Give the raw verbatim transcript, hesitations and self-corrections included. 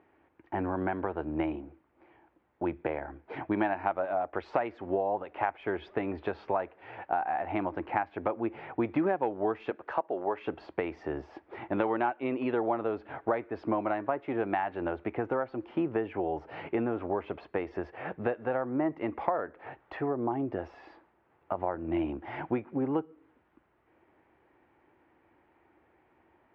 and remember the name we bear. We may not have a, a precise wall that captures things just like uh, at Hamilton Castor, but we, we do have a worship, a couple worship spaces. And though we're not in either one of those right this moment, I invite you to imagine those, because there are some key visuals in those worship spaces that, that are meant in part to remind us of our name. We, we look